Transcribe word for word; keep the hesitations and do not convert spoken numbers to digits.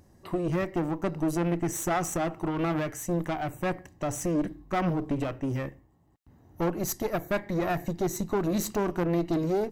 हुई है कि वक्त गुजरने के साथ साथ कोरोना वैक्सीन का इफेक्ट तासीर कम होती जाती है और इसके इफेक्ट या एफिकेसी को रिस्टोर करने के लिए